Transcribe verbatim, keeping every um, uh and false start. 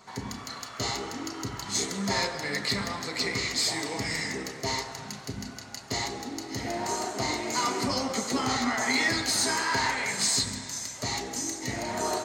Let me complicate you. I'll poke upon my insides.